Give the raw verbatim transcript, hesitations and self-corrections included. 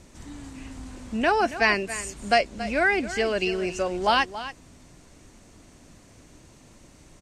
No offense, no offense but, but your agility, your agility leaves a lot...